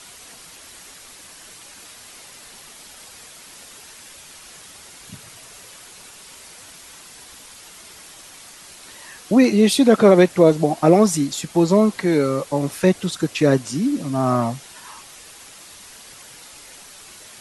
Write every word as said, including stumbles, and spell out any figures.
Oui, je suis d'accord avec toi. Bon, allons-y. Supposons que, euh, on fait tout ce que tu as dit. On a,